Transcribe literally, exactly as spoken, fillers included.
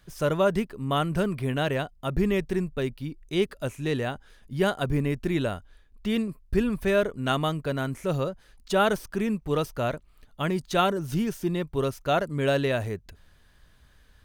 सर्वाधिक मानधन घेणाऱ्या अभिनेत्रींपैकी एक असलेल्या या अभिनेत्रीला तीन फिल्मफेअर नामांकनांसह चार स्क्रीन पुरस्कार आणि चार झी सिने पुरस्कार मिळाले आहेत.